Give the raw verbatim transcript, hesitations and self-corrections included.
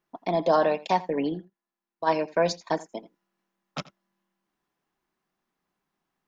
and a daughter, Catherine, by her first husband.